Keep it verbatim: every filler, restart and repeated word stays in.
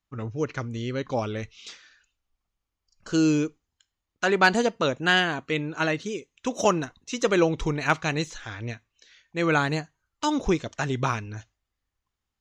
ผมพูดคำนี้ไว้ก่อนเลยคือตาลิบันถ้าจะเปิดหน้าเป็นอะไรที่ทุกคนน่ะที่จะไปลงทุนในอัฟกานิสถานเนี่ยในเวลาเนี้ยต้องคุยกับตาลิบันนะ